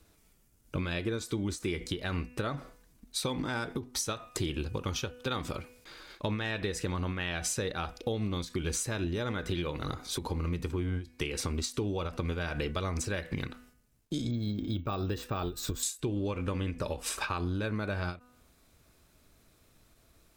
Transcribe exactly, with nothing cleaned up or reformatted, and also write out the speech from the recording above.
De äger en stor stek i Entra som är uppsatt till vad de köpte den för. Och med det ska man ha med sig att om de skulle sälja de här tillgångarna så kommer de inte få ut det som det står att de är värda i balansräkningen. I, i Balders fall så står de inte och faller med det här.